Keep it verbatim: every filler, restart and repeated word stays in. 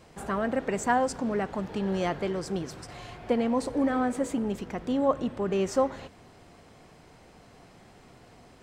Estaban represados como la continuidad de los mismos. Tenemos un avance significativo y por eso